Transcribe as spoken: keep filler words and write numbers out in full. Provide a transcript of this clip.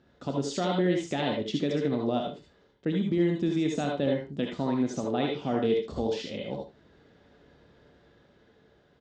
called The Strawberry Sky that you guys are going to love. For you beer enthusiasts out there, they're calling this a light-hearted Kolsch ale.